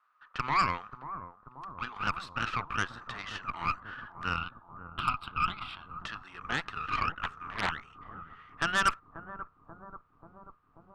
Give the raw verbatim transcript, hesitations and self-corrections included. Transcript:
Tomorrow, we will have a special presentation on the consecration to the Immaculate Heart of Mary. And then, of